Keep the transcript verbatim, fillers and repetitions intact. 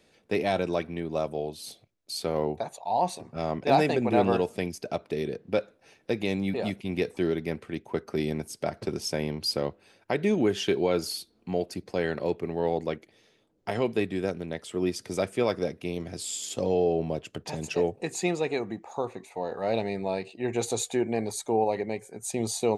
they added like new levels. So that's awesome. Um, and they've been whenever... doing little things to update it. But again, you, yeah. you can get through it again pretty quickly and it's back to the same. So I do wish it was multiplayer and open world. Like, I hope they do that in the next release because I feel like that game has so much potential. It, it seems like it would be perfect for it, right? I mean, like, you're just a student in a school. Like, it makes it seems so